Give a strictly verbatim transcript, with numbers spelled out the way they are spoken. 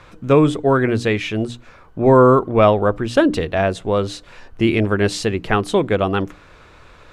those organizations were well represented, as was the Inverness City Council. Good on them.